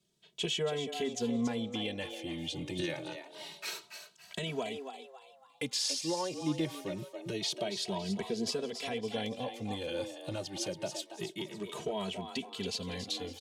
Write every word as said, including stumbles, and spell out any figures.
Just your own kids and maybe your nephews and things yeah. like that. Anyway, it's slightly different, the space line, because instead of a cable going up from the Earth, and as we said, that's it, it requires ridiculous amounts of